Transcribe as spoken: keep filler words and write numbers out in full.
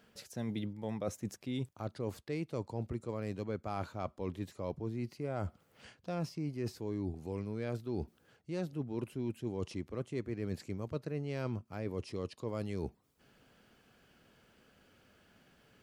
Chcem byť bombastický. A čo v tejto komplikovanej dobe pácha politická opozícia? Tá si ide svoju voľnú jazdu. Jazdu burcujúcu voči protiepidemickým opatreniam aj voči očkovaniu.